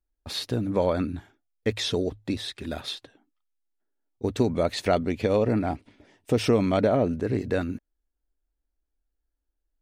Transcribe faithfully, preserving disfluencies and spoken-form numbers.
Lasten var en exotisk last. Och tobaksfabrikörerna försummade aldrig den